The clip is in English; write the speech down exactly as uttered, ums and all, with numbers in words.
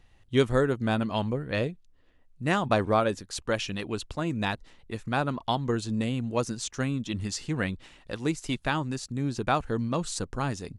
You have heard of Madame Ombre, eh? Now, by Raleigh's expression, it was plain that, if Madame Ombre's name wasn't strange in his hearing, at least he found this news about her most surprising.